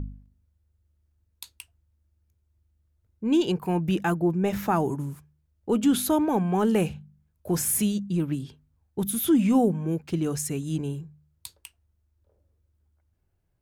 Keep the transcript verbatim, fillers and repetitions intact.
Ní nǹkan bíi aago mẹ́fà òru, ojú sánmọ̀ mọ́lẹ̀, kò sí ìrì, òtútù yóò mú kílẹ̀ ọ̀sẹ̀ yìí ni.